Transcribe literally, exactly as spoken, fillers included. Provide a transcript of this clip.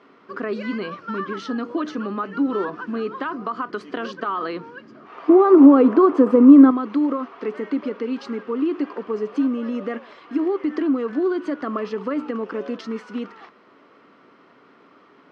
країни. Ми більше не хочемо Мадуро. Ми і так багато страждали. Хуан Гуайдо – це заміна Мадуро. тридцятип'ятирічний політик, опозиційний лідер. Його підтримує вулиця та майже весь демократичний світ.